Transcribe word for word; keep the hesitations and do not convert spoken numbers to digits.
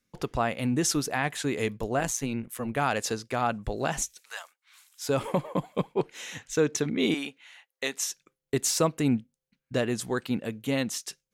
multiply, and this was actually a blessing from God. It says God blessed them. So, so to me, it's it's something that is working against